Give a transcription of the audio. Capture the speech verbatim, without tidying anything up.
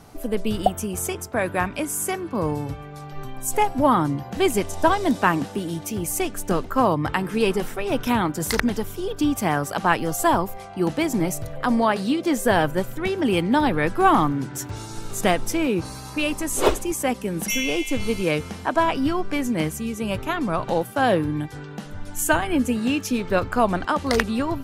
for the B E T six program is simple. Step one. Visit diamond bank B E T six dot com and create a free account to submit a few details about yourself, your business, and why you deserve the three million Naira grant. Step two. Create a sixty seconds creative video about your business using a camera or phone. Sign into YouTube dot com and upload your